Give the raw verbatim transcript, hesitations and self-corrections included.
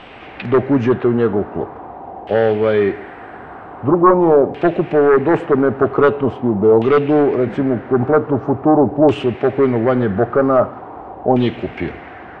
dok uđete u njegov klub. Ovaj, drugo, on je pokupovao dosta nepokretnosti u Beogradu, recimo kompletnu Futuru plus od pokojnog Vanje Bokana, on je kupio.